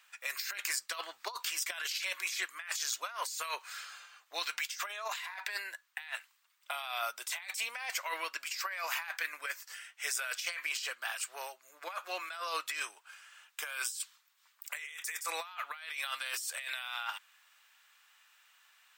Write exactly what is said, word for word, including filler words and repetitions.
And Trick is double booked. He's got a championship match as well. So, will the betrayal happen at uh, the tag team match, or will the betrayal happen with his uh, championship match? Well, what will Melo do? Because it's, it's a lot riding on this, and uh,